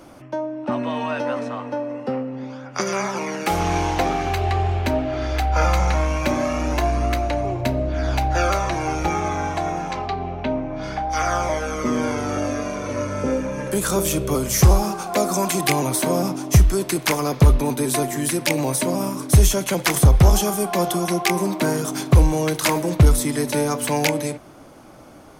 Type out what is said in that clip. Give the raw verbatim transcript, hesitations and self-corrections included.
Ah bah ouais, vers ça. Mais grave, j'ai pas eu le choix, pas grandi dans la soie. J'suis pété par la bague dans des accusés pour m'asseoir. C'est chacun pour sa part, j'avais pas d'euros pour une paire. Comment être un bon père s'il était absent au début?